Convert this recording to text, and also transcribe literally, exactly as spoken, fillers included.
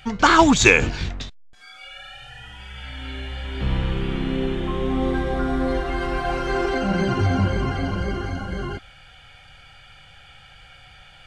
Bowser!